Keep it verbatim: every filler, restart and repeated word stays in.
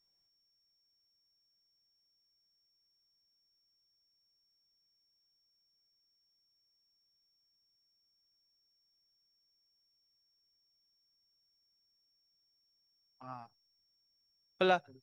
हाँ। प्ला,